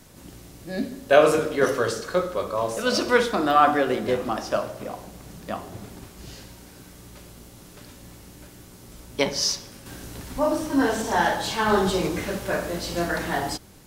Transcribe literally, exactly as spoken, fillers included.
Hmm? That was a, your first cookbook also. It was the first one that I really did myself, yeah. yeah. Yes? What was the most uh, challenging cookbook that you've ever had